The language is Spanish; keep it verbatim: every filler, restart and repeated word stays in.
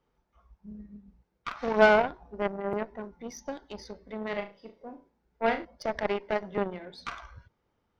Jugaba de mediocampista y su primer equipo fue Chacarita Juniors.